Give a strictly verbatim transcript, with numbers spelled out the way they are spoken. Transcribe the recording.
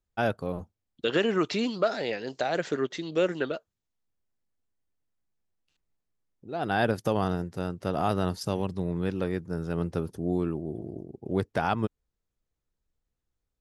معاك اه. ده غير الروتين بقى، يعني انت عارف الروتين بيرن بقى. لا انا عارف طبعا، انت انت القعده نفسها برضو ممله جدا زي ما انت بتقول و... والتعامل